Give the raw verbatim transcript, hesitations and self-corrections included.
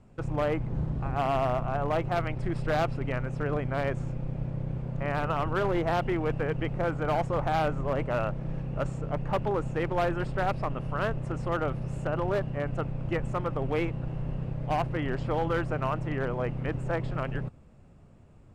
just like uh, I like having two straps again. It's really nice, and I'm really happy with it because it also has like a, a, a couple of stabilizer straps on the front to sort of settle it and to get some of the weight off of your shoulders and onto your like midsection on your